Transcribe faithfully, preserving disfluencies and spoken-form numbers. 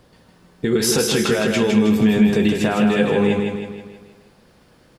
It was such a gradual movement that he found it only